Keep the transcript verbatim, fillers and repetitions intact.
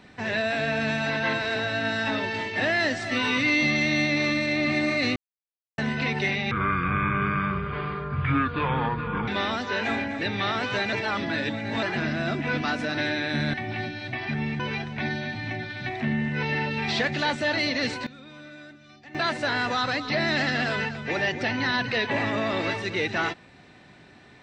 ሸክላ ሰሪ ድስቱ እንዳሳባ በጀው ሁለተኛ አድገጎ ጌታ